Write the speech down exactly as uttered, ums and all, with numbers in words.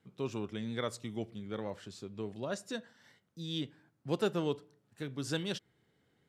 тоже вот ленинградский гопник, дорвавшийся до власти. И вот это вот как бы замешанное